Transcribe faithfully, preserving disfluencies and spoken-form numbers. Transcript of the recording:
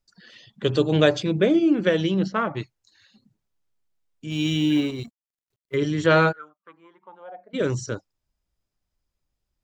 Que eu tô com um gatinho bem velhinho, sabe? E ele já. Eu peguei ele quando eu era criança.